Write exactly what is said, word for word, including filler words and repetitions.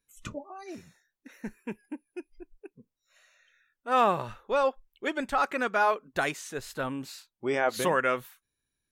Twine. Oh, well, we've been talking about dice systems. We have been. Sort of.